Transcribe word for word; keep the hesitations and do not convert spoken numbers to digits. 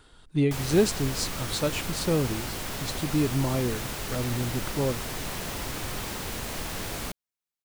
The existence of such facilities is to be admired rather than deplored.